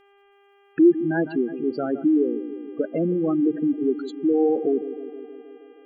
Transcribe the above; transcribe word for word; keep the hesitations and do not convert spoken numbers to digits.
Beef magic is ideal for anyone looking to explore or